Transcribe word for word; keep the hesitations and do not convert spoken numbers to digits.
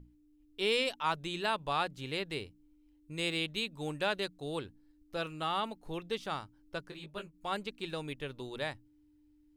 एह् आदिलाबाद जिले दे नेरेडीगोंडा दे कोल तरनाम खुर्द शा तकरीबन पंज किलोमीटर दूर ऐ।